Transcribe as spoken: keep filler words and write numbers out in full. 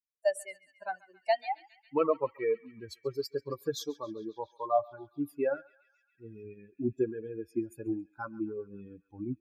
Transvulcania? Bueno, porque después de este proceso, cuando yo cojo la franquicia, eh, U T M B decide hacer un cambio de política.